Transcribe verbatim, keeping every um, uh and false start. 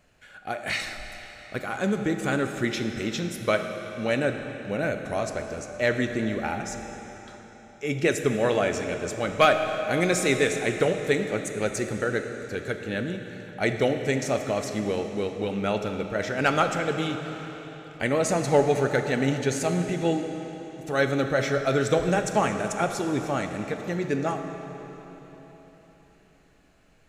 I, like I'm a big fan of preaching patience, but when a when a prospect does everything you ask, it gets demoralizing at this point. But I'm going to say this: I don't think let's let's say compared to, to Kotkaniemi, I don't think Slafkovsky will will will melt under the pressure. And I'm not trying to be. I know that sounds horrible for Kotkaniemi. Just some people thrive under pressure, others don't, and that's fine. That's absolutely fine. And Kotkaniemi did not